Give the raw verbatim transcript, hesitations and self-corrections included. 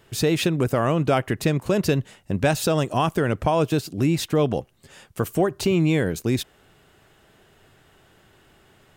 conversation with our own Doctor Tim Clinton and best-selling author and apologist Lee Strobel. For fourteen years, Lee